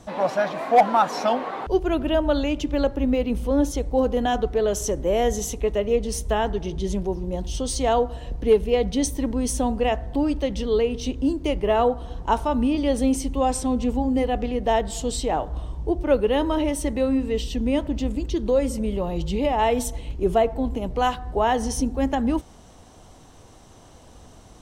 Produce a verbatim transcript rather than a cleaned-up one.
Um processo de formação. O programa Leite pela Primeira Infância, coordenado pela SEDESE, Secretaria de Estado de Desenvolvimento Social, prevê a distribuição gratuita de leite integral a famílias em situação de vulnerabilidade social. O programa recebeu um investimento de vinte e dois milhões de reais e vai contemplar quase cinquenta mil